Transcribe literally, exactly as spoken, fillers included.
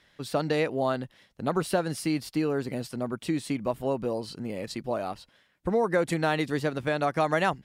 Sunday at one, the number seven seed Steelers against the number two seed Buffalo Bills in the A F C playoffs. For more, go to nine three seven the fan dot com right now.